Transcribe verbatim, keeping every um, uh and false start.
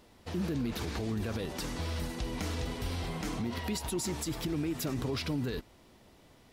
in den Metropolen der Welt. Mit bis zu siebzig Kilometern pro Stunde